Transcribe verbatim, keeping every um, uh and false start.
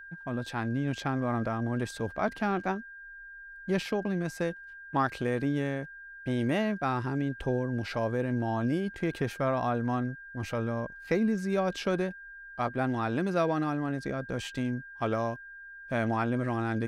حالا چندین و چند بارم در موردش صحبت کردم. یه شغلی مثل ماکلری بیمه و همینطور مشاور مالی توی کشور آلمان ماشاءالله خیلی زیاد شده. قبلا معلم زبان آلمانی زیاد داشتیم، حالا معلم رانندگی